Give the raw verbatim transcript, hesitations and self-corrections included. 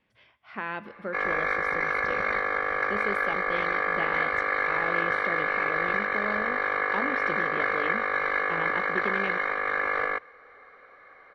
have virtual assistants do. This is something that I started hiring for almost immediately um, at the beginning of